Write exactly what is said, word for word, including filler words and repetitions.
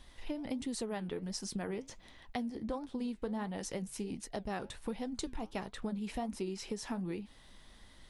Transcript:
him into surrender, Missus Marriott, and don't leave bananas and seeds about for him to peck at when he fancies he's hungry.